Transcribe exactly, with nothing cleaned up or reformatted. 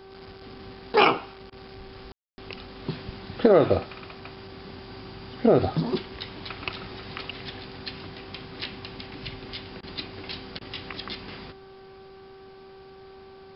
편하다. 편하다.